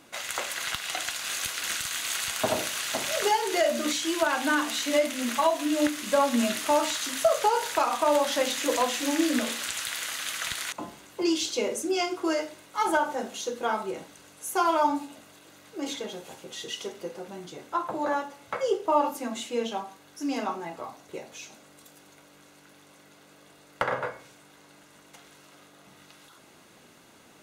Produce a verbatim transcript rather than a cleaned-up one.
Będę dusiła na średnim ogniu do miękkości, co to trwa około sześć do ośmiu minut. Liście zmiękły, a zatem przyprawię solą. Myślę, że takie trzy szczypty to będzie akurat i porcją świeżo zmielonego pieprzu.